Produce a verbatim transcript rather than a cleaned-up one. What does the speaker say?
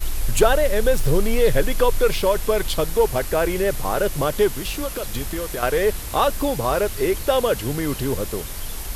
જ્યારે M S ધોનીએ helicopter shot પર છગ્ગો ફટકારીને ભારત માટે વિશ્વ કપ જીત્યો ત્યારે આખું ભારત એકતામાં ઝૂમી ઉઠ્યું હતું.